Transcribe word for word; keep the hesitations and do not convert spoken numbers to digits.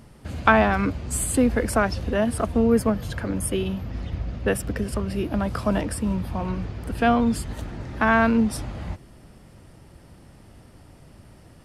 I am super excited for this. I've always wanted to come and see this because it's obviously an iconic scene from the films, and